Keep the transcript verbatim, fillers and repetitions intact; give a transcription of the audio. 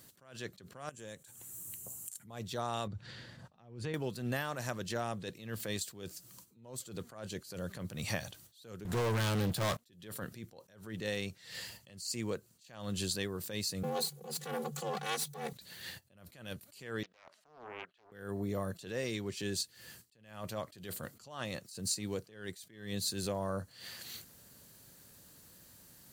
project to project, my job, I was able to now to have a job that interfaced with most of the projects that our company had. So to go around and talk to different people every day and see what challenges they were facing was, was kind of a cool aspect. And I've kind of carried that forward to where we are today, which is to now talk to different clients and see what their experiences are.